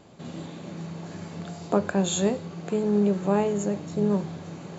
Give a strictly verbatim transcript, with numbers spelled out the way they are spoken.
покажи пеннивайза кино